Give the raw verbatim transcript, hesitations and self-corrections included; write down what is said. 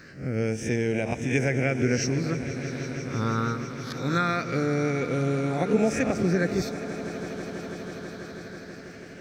Euh, c'est la partie désagréable de la chose. Euh, on, a, euh, euh, on va commencer par se poser la question.